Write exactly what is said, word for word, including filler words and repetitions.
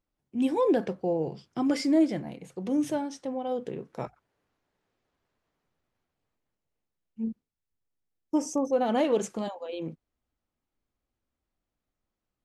日本だとこう、あんましないじゃないですか。分散してもらうというか。うん、そうそうそう、だからライバル少ない方がいい。